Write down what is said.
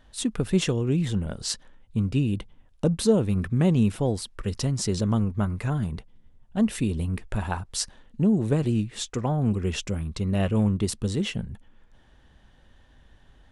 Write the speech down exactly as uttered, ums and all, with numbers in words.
superficial reasoners, indeed, observing many false pretences among mankind, and feeling, perhaps, no very strong restraint in their own disposition.